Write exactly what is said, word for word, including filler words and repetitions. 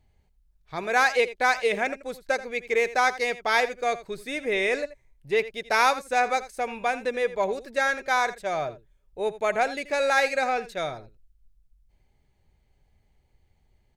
हमरा एकटा एहन पुस्तक विक्रेताकेँ पाबि कऽ खुशी भेल जे किताबसभक सम्बन्धमे बहुत जानकार छल। ओ पढ़ल लिखल लागि रहल छल।